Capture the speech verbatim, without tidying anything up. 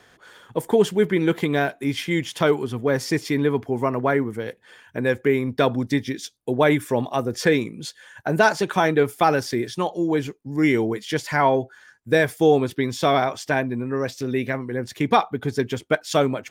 Of course, we've been looking at these huge totals of where City and Liverpool run away with it, and they've been double digits away from other teams. And that's a kind of fallacy. It's not always real. It's just how their form has been so outstanding and the rest of the league haven't been able to keep up because they've just bet so much